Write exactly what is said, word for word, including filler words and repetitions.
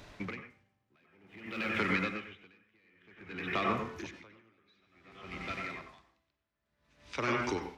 La evolución de la enfermedad de su excelencia, el jefe del Estado, España, sanitaria, la paz. Franco.